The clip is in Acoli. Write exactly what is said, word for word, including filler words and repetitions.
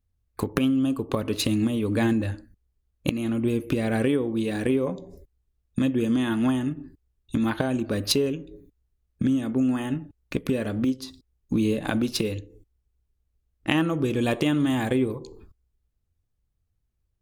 Kupiny me kupoto ceng me Uganda. Enino dwe pyera aryo wiye aryo me dwe me angwen i mwaka alip acel mia abungwen ki pyera abic wiye abicel. En obedo latin me aryo